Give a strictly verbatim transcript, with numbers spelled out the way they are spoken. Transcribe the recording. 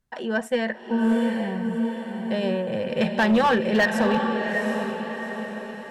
iba a ser un eh, español, el arzobispo